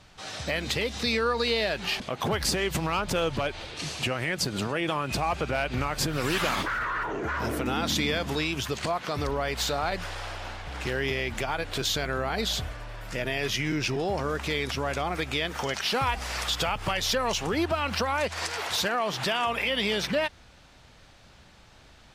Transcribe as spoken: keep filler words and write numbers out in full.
and take the early edge. A quick save from Ranta, but Johansson's right on top of that and knocks in the rebound. Afanasiev leaves the puck on the right side. Carrier got it to center ice. And as usual, Hurricanes right on it again. Quick shot. Stopped by Saros. Rebound try. Saros down in his net.